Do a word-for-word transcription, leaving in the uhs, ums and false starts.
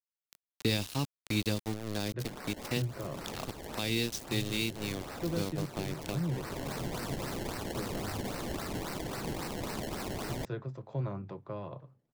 Der Hub wiederum leitet die Tenten auf freies Selenium-Server weiter. それこそコナンとか